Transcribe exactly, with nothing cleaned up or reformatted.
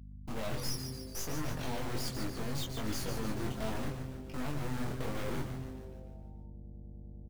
Thus, some power speakers from Southern Bhutan can only move away.